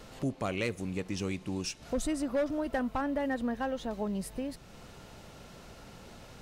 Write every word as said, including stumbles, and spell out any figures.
που παλεύουν για τη ζωή τους. Ο σύζυγός μου ήταν πάντα ένας μεγάλος αγωνιστής.